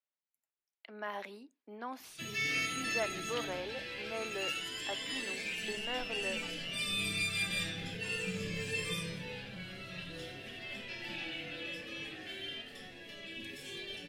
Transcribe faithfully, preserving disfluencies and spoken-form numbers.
Marie Nancy Suzanne Borel naît le à Toulon et meurt le